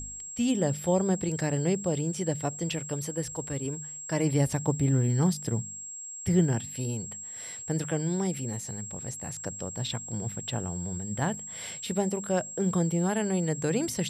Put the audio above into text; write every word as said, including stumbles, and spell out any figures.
subtile forme prin care noi, părinții, de fapt încercăm să descoperim care e viața copilului nostru, tânăr fiind. Pentru că nu mai vine să ne povestească tot așa cum o făcea la un moment dat și pentru că în continuare noi ne dorim să